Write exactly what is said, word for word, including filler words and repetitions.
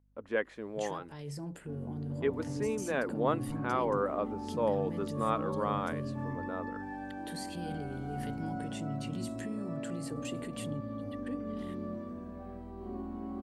Objection Tu vois, one. par exemple, heu, en It Europe, would tu as des seem sites that comme, heu, one Vinted power of the qui soul permettent does de not vendre, arise from another. heu, tout ce qui est les les vêtements que tu n'utilises plus ou tous les objets que tu n'utilises plus.